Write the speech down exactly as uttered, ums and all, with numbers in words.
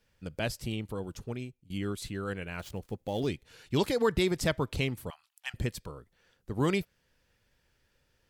and the best team for over twenty years here in the National Football League. You look at where David Tepper came from in Pittsburgh. The Rooney